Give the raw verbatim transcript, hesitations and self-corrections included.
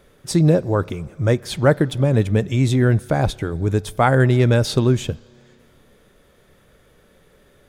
C Networking makes records management easier and faster with its Fire and E M S solution.